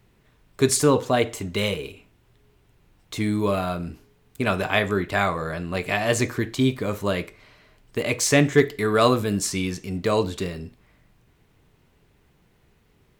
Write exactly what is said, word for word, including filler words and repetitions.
could still apply today to, um, you know, the Ivory Tower, and like as a critique of like the eccentric irrelevancies indulged in